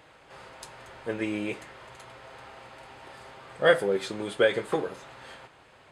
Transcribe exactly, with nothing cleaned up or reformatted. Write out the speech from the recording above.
And the rifle actually moves back and forth.